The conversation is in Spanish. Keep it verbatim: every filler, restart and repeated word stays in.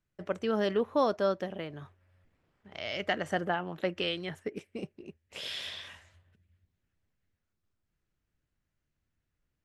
¿Deportivos de lujo o todoterreno? Eh, Esta la acertábamos pequeños, sí.